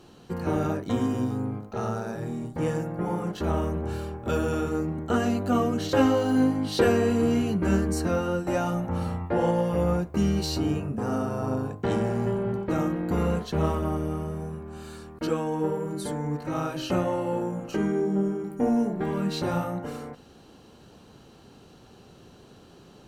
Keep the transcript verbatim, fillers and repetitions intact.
他因爱言我尝，恩爱高深，谁能测量？我的心啊，应当歌唱。咒诅他手，祝福我享。